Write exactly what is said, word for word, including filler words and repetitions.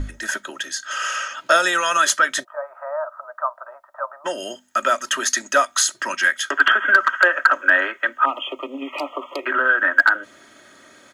in difficulties. Earlier on, I spoke to Jay Hare from the company to tell me more about the Twisting Ducks project. Well, the Twisting Ducks Theatre Company, in partnership with Newcastle City Learning and